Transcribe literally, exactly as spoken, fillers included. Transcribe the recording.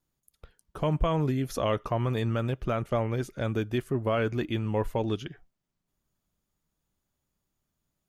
Compound leaves are common in many plant families and they differ widely in morphology.